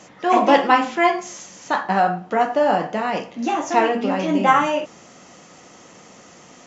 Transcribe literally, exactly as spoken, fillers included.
No, but my friend's son, uh, brother died. Yeah, so you can paragliding. die